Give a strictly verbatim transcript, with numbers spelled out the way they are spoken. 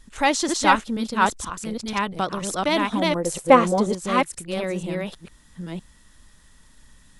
Precious document in his pocket, Tad Butler sped homeward as fast as his legs could carry him.